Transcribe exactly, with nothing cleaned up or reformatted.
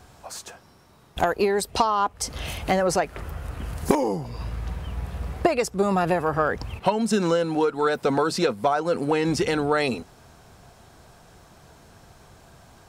Our ears popped, and it was like, boom. Biggest boom I've ever heard. Homes in Linwood were at the mercy of violent winds and rain.